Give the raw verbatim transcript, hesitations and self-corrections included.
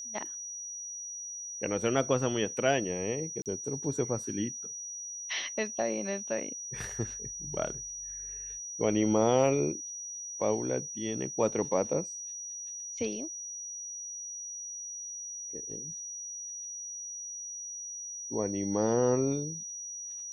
Ya. Que no sea una cosa muy extraña, ¿eh? Que te, te lo puse facilito. Está bien, está bien. Vale. Tu animal, Paula, tiene cuatro patas. Sí. Ok. Tu animal